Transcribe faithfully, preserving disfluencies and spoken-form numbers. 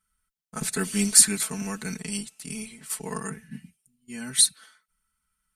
After being sealed for more than eighty-four years.